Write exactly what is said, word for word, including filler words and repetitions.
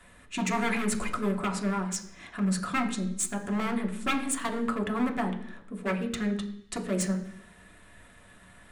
She drew her hands quickly across her eyes, and was conscious that the man had flung his hat and coat on the bed before he turned to face her.